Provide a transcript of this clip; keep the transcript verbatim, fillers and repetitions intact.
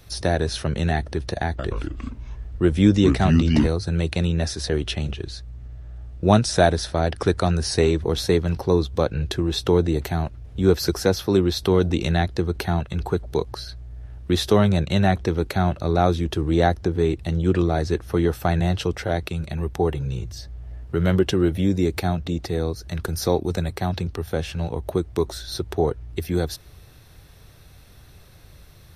Status from inactive to active. active. Review the Review account the details and make any necessary changes. Once satisfied, click on the Save or Save and Close button to restore the account. You have successfully restored the inactive account in QuickBooks. Restoring an inactive account allows you to reactivate and utilize it for your financial tracking and reporting needs. Remember to review the account details and consult with an accounting professional or QuickBooks support if you have